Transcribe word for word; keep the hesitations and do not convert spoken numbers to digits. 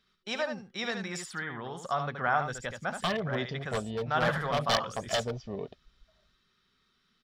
even even these three rules on the ground, this gets messy, right? Because not everyone follows these. Evan's rule.